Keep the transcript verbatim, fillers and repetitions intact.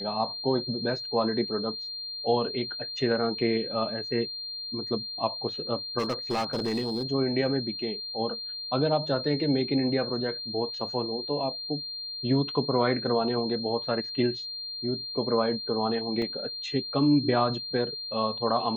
आपको एक best quality products और एक अच्छी तरह के अ, ऐसे मतलब आपको प्रोडक्ट्स ला कर देने होंगे जो इंडिया में बिके। और अगर आप चाहते हैं कि मेक इन इंडिया प्रोजेक्ट बहुत सफल हो तो आपको यूथ को प्रोवाइड करवाने होंगे बहुत सारे स्किल्स, यूथ को प्रोवाइड करवाने होंगे एक अच्छे कम ब्याज पर अ, थोड़ा